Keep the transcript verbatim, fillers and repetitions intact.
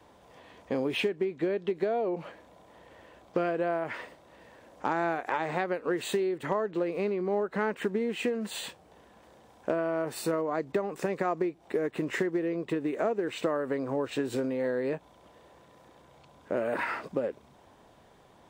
and we should be good to go. But uh, I, I haven't received hardly any more contributions, uh, so I don't think I'll be uh, contributing to the other starving horses in the area. Uh, but